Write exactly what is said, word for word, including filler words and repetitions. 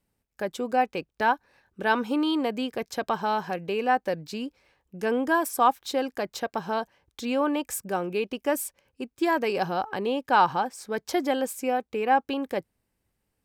Kachuga टेक्टा, Brahminy नदी कच्छपः Hardella तर्जी, Ganga softshell कच्छपः Trionyx gangeticus इत्यादयः अनेकाः स्वच्छजलस्य टेरापिन् कच्छपः